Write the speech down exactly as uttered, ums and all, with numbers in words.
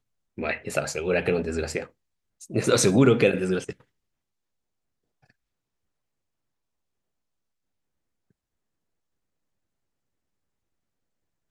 Bueno, yo estaba segura que era un desgraciado. Yo estaba seguro que era un desgraciado.